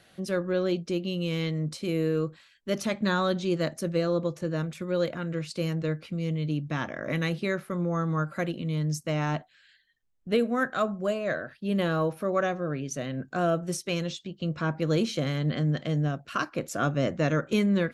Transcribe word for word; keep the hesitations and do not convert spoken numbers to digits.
are really digging into the technology that's available to them to really understand their community better. And I hear from more and more credit unions that they weren't aware, you know, for whatever reason, of the Spanish speaking population and, and the pockets of it that are in their